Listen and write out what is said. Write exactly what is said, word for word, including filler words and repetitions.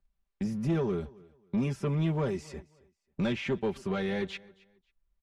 «Сделаю, не сомневайся», — нащупав свои очки,